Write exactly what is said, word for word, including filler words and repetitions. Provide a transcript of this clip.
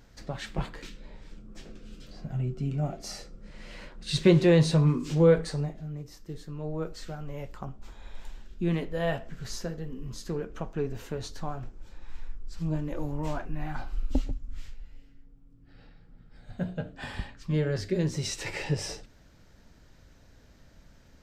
Splashback. Some L E D lights. I've just been doing some works on it. I need to do some more works around the aircon unit there because I didn't install it properly the first time. So I'm getting it all right now. It's Mira's Guernsey stickers.